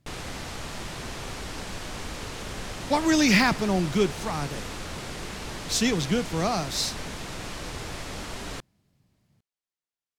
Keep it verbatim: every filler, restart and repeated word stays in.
What really happened on Good Friday? See, it was good for us.